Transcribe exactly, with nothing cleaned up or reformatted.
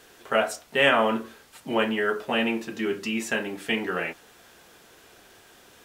Press down when you're planning to do a descending fingering.